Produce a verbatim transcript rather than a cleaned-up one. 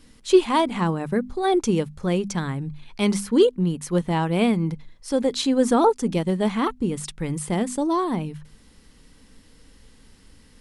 She had, however, plenty of playtime and sweetmeats without end, so that she was altogether the happiest princess alive.